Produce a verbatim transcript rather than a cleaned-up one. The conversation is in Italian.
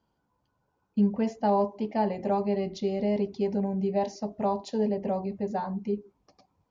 In questa ottica le droghe leggere richiedono un diverso approccio delle droghe pesanti.